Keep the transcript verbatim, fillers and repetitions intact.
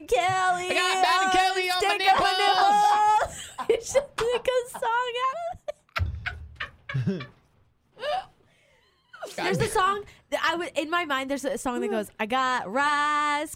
Kelly. I got Matt and Kelly on my nipples. You should make a song out of it. There's a song that I would in my mind. There's a song that goes, "I got rice